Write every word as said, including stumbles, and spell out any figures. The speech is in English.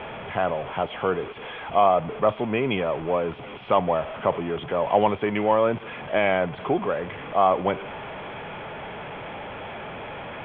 panel has heard it. Uh, WrestleMania was somewhere a couple years ago. I want to say New Orleans, and Cool Greg uh, went